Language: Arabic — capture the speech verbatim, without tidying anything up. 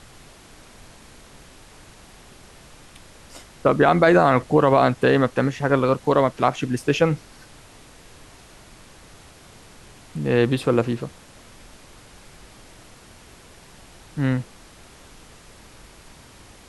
طب يا عم بعيدا عن الكوره بقى، انت ايه ما بتعملش حاجه الا غير كوره؟ ما بتلعبش بلاي ستيشن؟ إيه، بيس ولا فيفا؟ امم